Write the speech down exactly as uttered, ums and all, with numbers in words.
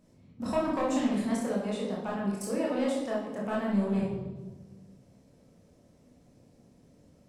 בכל מקום שאני נכנסת אליו יש את הפן המקצועי, אבל יש את הפן הניהולי.